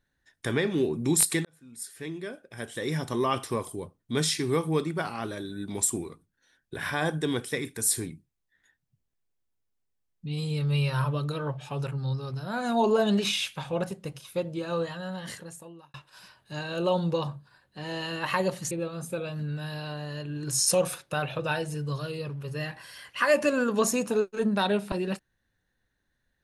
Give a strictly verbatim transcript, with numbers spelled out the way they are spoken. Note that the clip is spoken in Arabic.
تمام، ودوس كده في السفنجة هتلاقيها طلعت رغوة، مشي الرغوة دي بقى على الماسورة لحد ما تلاقي التسريب. مية مية، هبقى أجرب حاضر الموضوع ده. أنا والله ماليش في حوارات التكييفات دي أوي، يعني أنا آخر أصلح آه لمبة، آه حاجة في كده مثلا، آه الصرف بتاع الحوض عايز يتغير بتاع الحاجات البسيطة اللي أنت عارفها دي.